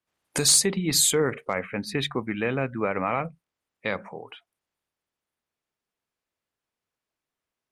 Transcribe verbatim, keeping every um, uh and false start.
The city is served by Francisco Vilela do Amaral Airport.